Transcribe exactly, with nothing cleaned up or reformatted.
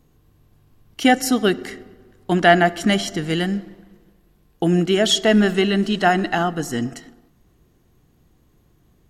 Kehr zurück, um deiner Knechte willen, um der Stämme willen, die dein Erbe sind.